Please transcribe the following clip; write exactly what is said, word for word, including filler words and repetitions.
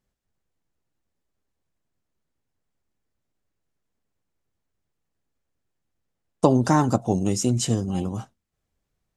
ตรงข้ามกับผมโดยสิ้นเชิงเลยหรือวะ